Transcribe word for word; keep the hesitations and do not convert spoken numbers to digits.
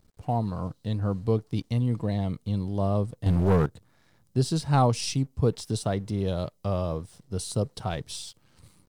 Palmer in her book, The Enneagram in Love and Work. This is how she puts this idea of the subtypes